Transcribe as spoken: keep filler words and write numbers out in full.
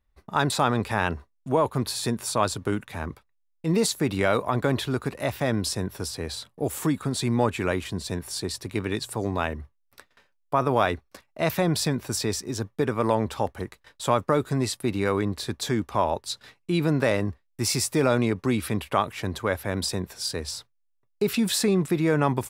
I'm Simon Cann. Welcome to Synthesizer Bootcamp. In this video, I'm going to look at F M synthesis, or frequency modulation synthesis to give it its full name. By the way, F M synthesis is a bit of a long topic, so I've broken this video into two parts. Even then, this is still only a brief introduction to F M synthesis. If you've seen video number